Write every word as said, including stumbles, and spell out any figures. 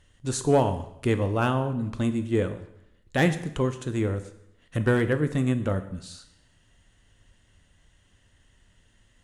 The squaw gave a loud and plaintive yell, dashed the torch to the earth, and buried everything in darkness.